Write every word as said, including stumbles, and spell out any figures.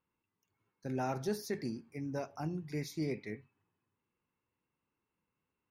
The largest city in the unglaciated